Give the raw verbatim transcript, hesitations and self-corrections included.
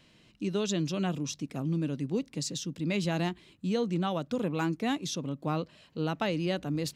i dos en zona rústica, el número divuit, que se suprimeix ara, i el dinou a Torreblanca, i sobre el qual la paeria també es